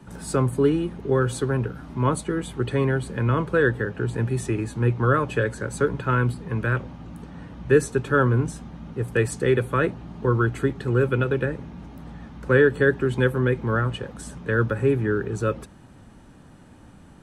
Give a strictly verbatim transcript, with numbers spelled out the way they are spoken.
Some flee or surrender. Monsters, retainers, and non-player characters, N P Cs, make morale checks at certain times in battle. This determines if they stay to fight or retreat to live another day. Player characters never make morale checks. Their behavior is up to